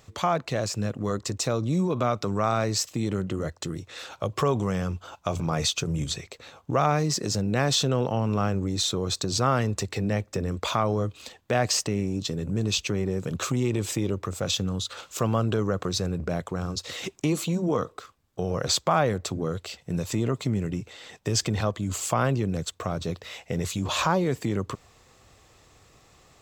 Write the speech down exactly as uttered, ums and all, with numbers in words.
podcast network to tell you about the Rise Theater Directory, a program of Maestro Music. Rise is a national online resource designed to connect and empower backstage and administrative and creative theater professionals from underrepresented backgrounds. If you work or aspire to work in the theater community, this can help you find your next project. And if you hire theater pro-